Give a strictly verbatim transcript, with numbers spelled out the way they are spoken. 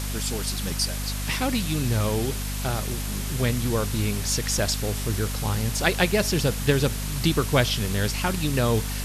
their sources make sense. How do you know uh, when you are being successful for your clients? I, I guess there's a there's a deeper question in there. Is how do you know